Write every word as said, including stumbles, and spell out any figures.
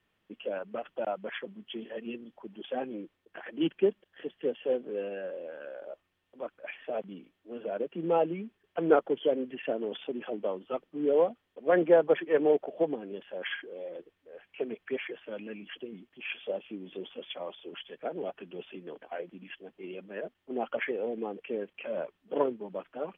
كبغتا بشرب جيهاريين كدوساني تحديد كت خستي سر وقت حسابي وزارة المالي أنا كنت يعني ديسان وصري هالدا وزاق بيوا رنجا باش إموكو خمان يساش كمك بيش يسار لليشتي بيش ساسي وزوسا شعوص وشتكان وقت دوسينا وتعايدي ليشنا إيامايا مناقشة أومان كبرون بوباكتا